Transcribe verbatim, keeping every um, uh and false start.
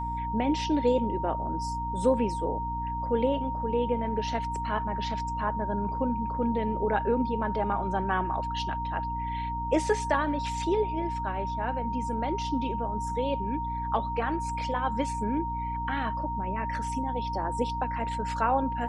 Menschen reden über uns, sowieso. Kollegen, Kolleginnen, Geschäftspartner, Geschäftspartnerinnen, Kunden, Kundinnen oder irgendjemand, der mal unseren Namen aufgeschnappt hat. Ist es da nicht viel hilfreicher, wenn diese Menschen, die über uns reden, auch ganz klar wissen, ah, guck mal, ja, Christina Richter, Sichtbarkeit für Frauen,